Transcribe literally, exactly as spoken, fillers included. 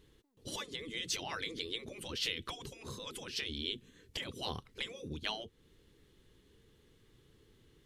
欢迎与九二零影音工作室沟通合作事宜，电话零五五幺。